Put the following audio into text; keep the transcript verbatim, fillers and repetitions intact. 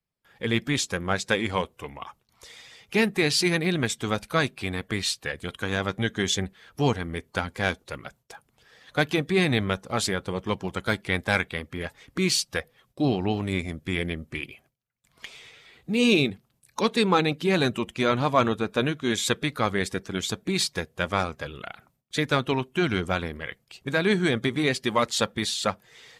eli pistemäistä ihottumaa. Kenties siihen ilmestyvät kaikki ne pisteet, jotka jäävät nykyisin vuoden mittaan käyttämättä. Kaikkein pienimmät asiat ovat lopulta kaikkein tärkeimpiä. Piste kuuluu niihin pienimpiin. Niin, kotimainen kielentutkija on havainnut, että nykyisessä pikaviestittelyssä pistettä vältellään. Siitä on tullut tyly välimerkki. Mitä lyhyempi viesti WhatsAppissa,